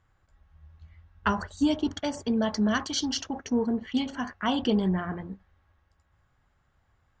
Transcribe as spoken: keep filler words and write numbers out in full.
Auch hier gibt es in mathematischen Strukturen vielfach eigene Namen.